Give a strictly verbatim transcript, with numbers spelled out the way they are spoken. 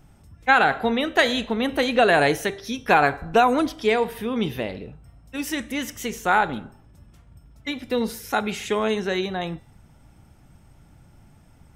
Cara, comenta aí, comenta aí, galera. Isso aqui, cara, da onde que é o filme, velho? Tenho certeza que vocês sabem. Sempre tem uns sabichões aí na